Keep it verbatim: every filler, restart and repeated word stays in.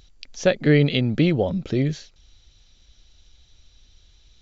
Set green in B one, please.